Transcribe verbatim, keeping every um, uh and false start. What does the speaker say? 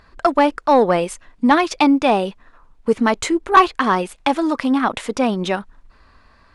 awake always, night and day, with my two bright eyes ever looking out for danger.